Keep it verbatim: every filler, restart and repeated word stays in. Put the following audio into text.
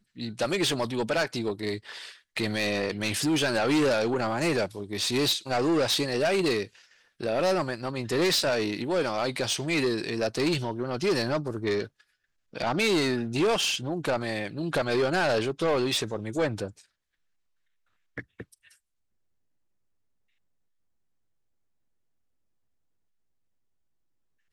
y también que es un motivo práctico que, que me, me influya en la vida de alguna manera, porque si es una duda así en el aire, la verdad no me, no me interesa, y, y bueno, hay que asumir el, el ateísmo que uno tiene, ¿no? Porque a mí Dios nunca me, nunca me dio nada, yo todo lo hice por mi cuenta.